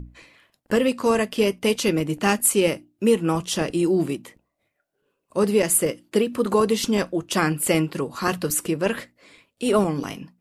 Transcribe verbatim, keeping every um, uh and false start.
Prvi korak je tečaj meditacije, mirnoća i uvid. Odvija se tri put godišnje u Chan centru Hartovski vrh i online.